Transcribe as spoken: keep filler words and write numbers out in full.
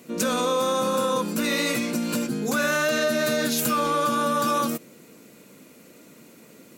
Don't be wishful.